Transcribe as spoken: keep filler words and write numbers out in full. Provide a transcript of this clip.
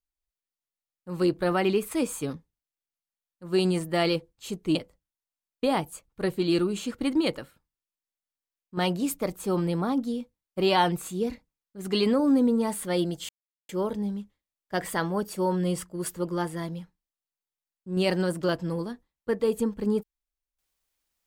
Вы провалили сессию. Вы не сдали четыре, пять профилирующих предметов. Магистр темной магии Риан Тьер взглянул на меня своими черными, как само темное искусство, глазами. Нервно сглотнула под этим проницательным